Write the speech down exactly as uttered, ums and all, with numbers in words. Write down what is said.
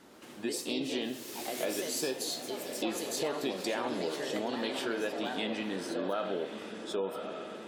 This engine, as it sits, is tilted downwards. You want to make sure that the engine is level. So if